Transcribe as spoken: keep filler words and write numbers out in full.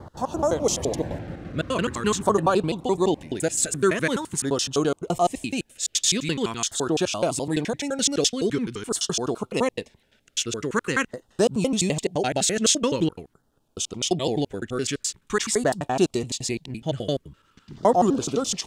Hardware store. Funded by Maple Grove Police. That's their health bush showed a thief. Shielding us for shells. I'll return in the middle school good for sort of credit. The sort of credit. Then you have to buy us no blower. The snowblower is just pretty bad to say home. Our purpose is